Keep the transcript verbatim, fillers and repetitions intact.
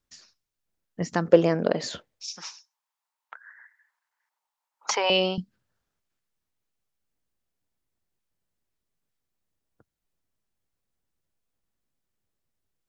Están peleando eso. Sí,